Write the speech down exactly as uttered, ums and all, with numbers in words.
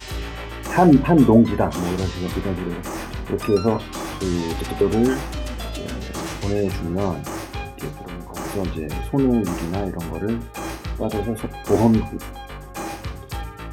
한, 한 동지당 뭐 이런 식으로 이런 식으로 이렇게 해서 그 제트백을 보내주면 그럼 거기서 이제 손해율이나 이런 거를 따져서 보험